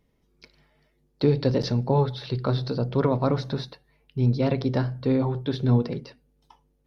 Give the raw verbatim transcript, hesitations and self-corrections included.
Töötades on kohustuslik kasutada turvavarustust ning järgida tööohutusnõudeid.